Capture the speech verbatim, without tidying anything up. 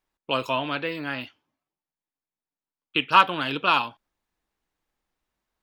ปล่อยของออกมาได้ยังไงผิดพลาดตรงไหนหรือเปล่า